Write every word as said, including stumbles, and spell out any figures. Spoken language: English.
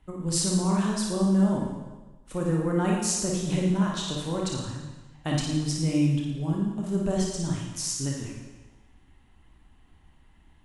Was Sir Marhaus well known? For there were knights that he had matched aforetime, and he was named one of the best knights living.